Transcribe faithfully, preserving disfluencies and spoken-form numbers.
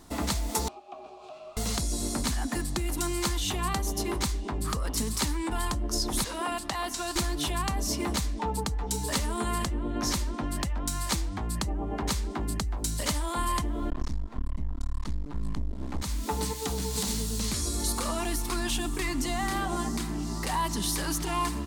Накопить бы на счастье хоть один бакс, все опять в одночасье. Релакс, релакс. Скорость выше предела, катишься страх.